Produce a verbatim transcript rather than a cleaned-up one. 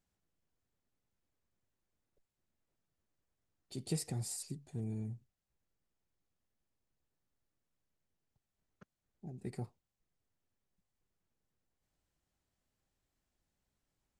Qu- Qu'est-ce qu'un slip? euh, Ah, d'accord.